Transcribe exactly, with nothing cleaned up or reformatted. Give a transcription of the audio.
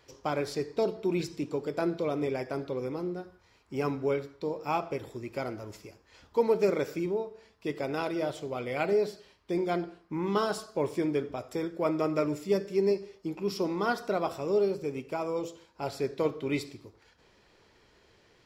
para el sector turístico que tanto lo anhela y tanto lo demanda, y han vuelto a perjudicar a Andalucía. ¿Cómo es de recibo que Canarias o Baleares tengan más porción del pastel cuando Andalucía tiene incluso más trabajadores dedicados al sector turístico?